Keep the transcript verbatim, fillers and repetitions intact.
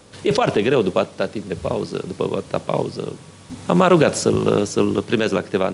E foarte greu după atâta timp de pauză, după atâta pauză. M-a rugat să-l, să-l primez la câteva